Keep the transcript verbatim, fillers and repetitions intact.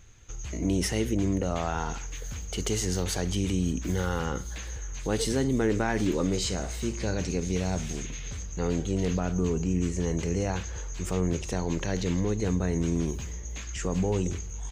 ni sasa hivi ni muda wa tetesi za usajili na wachezaji mbalimbali wameshafika katika vilabu na wengine bado dili zinaendelea. Mfano nikitaka kumtaja mmoja ambaye ni Shwaboy